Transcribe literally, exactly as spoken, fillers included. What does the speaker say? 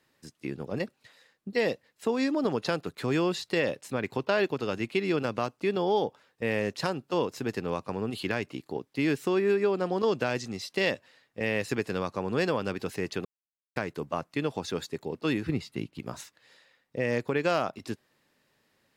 っていうのがね。で、そういうものもちゃんと許容して、つまり答えることができるような場っていうのを、えー、ちゃんと全ての若者に開いていこうっていう、そういうようなものを大事にして、えー、全ての若者への学びと成長の機会と場っていうのを保障していこうというふうにしていきます。えー、これがいつつ